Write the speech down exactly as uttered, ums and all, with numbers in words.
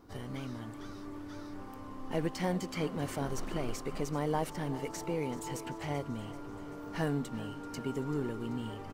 Neyman. I returned to take my father's place because my lifetime of experience has prepared me, honed me to be the ruler we need.